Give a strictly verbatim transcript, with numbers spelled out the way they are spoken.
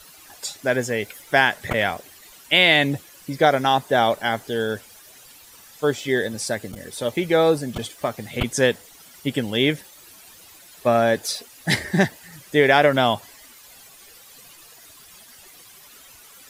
That is a fat payout. And he's got an opt-out after first year and the second year. So if he goes and just fucking hates it, he can leave. But, dude, I don't know.